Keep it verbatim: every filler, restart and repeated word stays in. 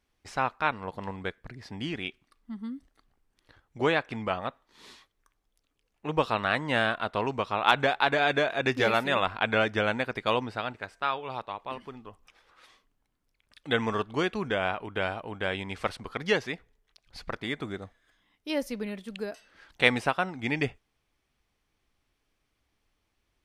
misalkan lo ke Nürnberg pergi sendiri, mm-hmm. gue yakin banget lu bakal nanya atau lu bakal ada ada ada ada jalannya yes, lah, ada jalannya ketika lo misalkan dikasih tahu lah atau apapun itu. Dan menurut gue itu udah udah udah universe bekerja sih seperti itu gitu. Iya sih, benar juga. Kayak misalkan gini deh,